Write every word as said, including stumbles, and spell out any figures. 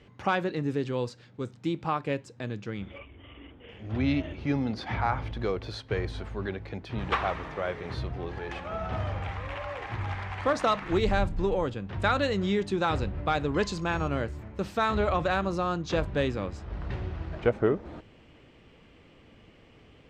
private individuals with deep pockets and a dream. We humans have to go to space if we're going to continue to have a thriving civilization. First up, we have Blue Origin, founded in year two thousand by the richest man on Earth, the founder of Amazon, Jeff Bezos. Jeff who?